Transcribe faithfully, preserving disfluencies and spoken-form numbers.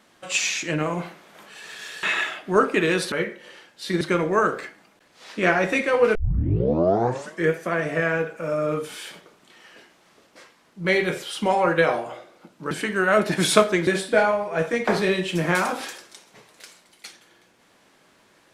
you know, work it is, right? See if it's going to work. Yeah, I think I would have, if I had of made a smaller dowel. Figure out if something, this dowel I think is an inch and a half.